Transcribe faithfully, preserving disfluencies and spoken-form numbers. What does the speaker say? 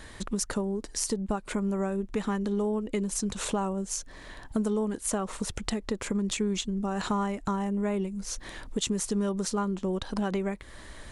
It was cold, stood back from the road behind a lawn innocent of flowers, and the lawn itself was protected from intrusion by high iron railings which Mister Milbur's landlord had had erected.